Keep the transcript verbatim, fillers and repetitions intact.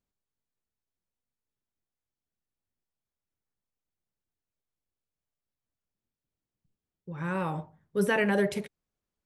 Wow. Was that another TikTok?